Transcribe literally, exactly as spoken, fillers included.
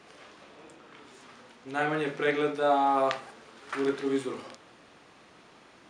Najmanje pregleda u retrovizoru.